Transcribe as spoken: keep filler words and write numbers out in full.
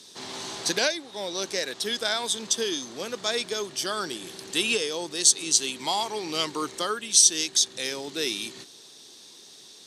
Today we're going to look at a two thousand two Winnebago Journey D L. This is the model number thirty-six L D.